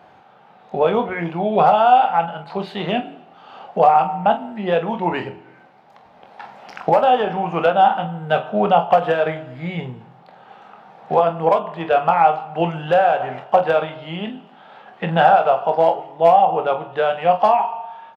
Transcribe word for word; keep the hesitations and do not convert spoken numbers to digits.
ويبعدوها عن أنفسهم وعمن يلوذ بهم. ولا يجوز لنا أن نكون قدريين وأن نردد مع الضلال القدريين إن هذا قضاء الله ولابد أن يقع